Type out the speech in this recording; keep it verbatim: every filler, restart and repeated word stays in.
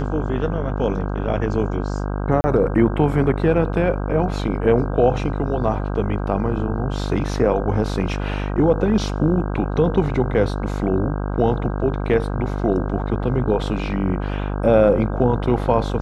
envolver já não é mais polêmica, já resolveu-se. Cara, eu tô vendo aqui, era até, é assim, é um corte em que o Monark também tá, mas eu não sei se é algo recente. Eu até escuto tanto o videocast do Flow, quanto o podcast do Flow, porque eu também gosto de, uh, enquanto eu faço